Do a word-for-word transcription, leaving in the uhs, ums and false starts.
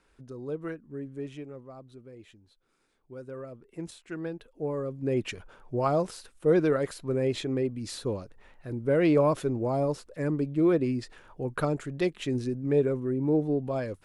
Deliberate revision of observations, whether of instrument or of nature, whilst further explanation may be sought, and very often whilst ambiguities or contradictions admit of removal by a